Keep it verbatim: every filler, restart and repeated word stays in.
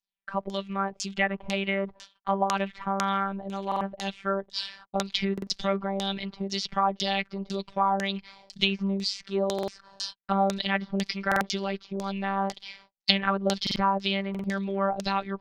couple of months, you've dedicated a lot of time and a lot of effort um, to this program, into this project, into acquiring these new skills. Um, and I just want to congratulate you on that. And I would love to dive in and hear more about your